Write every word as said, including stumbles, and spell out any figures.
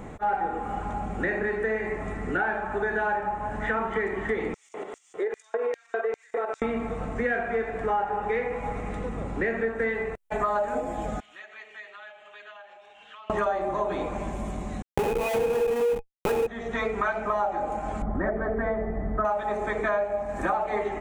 নেতৃত্বে নায়ক সুবেদার শামশেদ সিং। এরপরে আমরা দেখতে পাচ্ছি সিআরপিএফ প্লাটুনকে নেতৃত্বে প্লাটুন নেতৃত্বে নায়ক সুবেদার Sanjay Bhowmik. District man platoon নেতৃত্বে সাব ইন্সপেক্টর রাকেশ